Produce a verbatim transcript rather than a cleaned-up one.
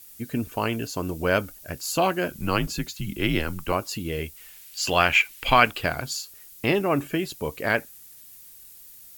You can find us on the web at saga nine sixty a m dot c a slash podcasts and on Facebook at